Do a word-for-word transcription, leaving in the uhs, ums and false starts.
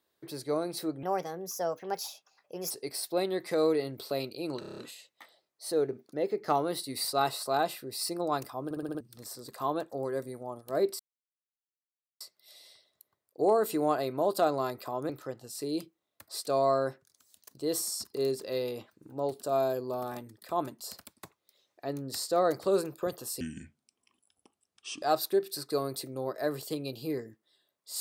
which is going to ignore them, so pretty much you can just explain your code in plain English. So to make a comment, do slash slash for single line comment. This is a comment or whatever you want to write. Or if you want a multi-line comment, parenthesis, star, this is a multi-line comment. And star and closing parenthesis. AppScript is going to ignore everything in here.